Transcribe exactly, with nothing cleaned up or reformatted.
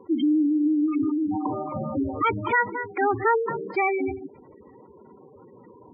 अच्छा तो हम चल